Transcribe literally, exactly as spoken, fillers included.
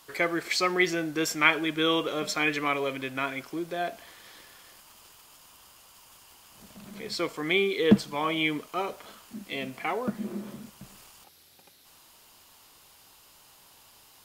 recovery. For some reason, this nightly build of CyanogenMod eleven did not include that. Okay, so for me, it's volume up and power.